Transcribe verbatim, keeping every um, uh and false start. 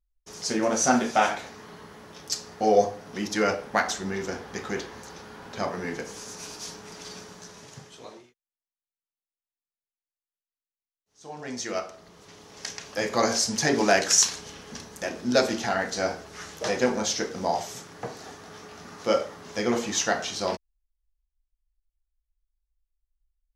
So you want to sand it back, or at least do a wax remover liquid to help remove it. Someone rings you up, they've got some table legs, they're lovely character, they don't want to strip them off, but they've got a few scratches on.